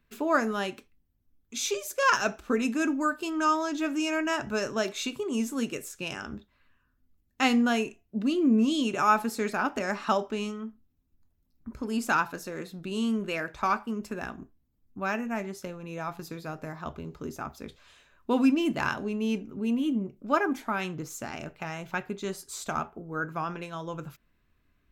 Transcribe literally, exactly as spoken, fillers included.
before, and like, she's got a pretty good working knowledge of the internet, but like, she can easily get scammed. And like, we need officers out there helping police officers, being there, talking to them. Why did I just say we need officers out there helping police officers? Well, we need that. We need, we need what I'm trying to say. Okay. If I could just stop word vomiting all over the,